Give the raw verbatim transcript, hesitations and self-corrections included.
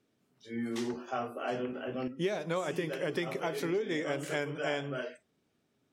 Do you have? I don't. I don't. Yeah. No. I think. I think absolutely. And and and. That,